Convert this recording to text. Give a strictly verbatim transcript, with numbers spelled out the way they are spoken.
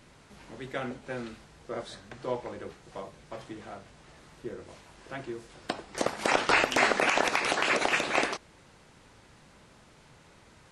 We can then perhaps talk a little about what we have here about. Thank you.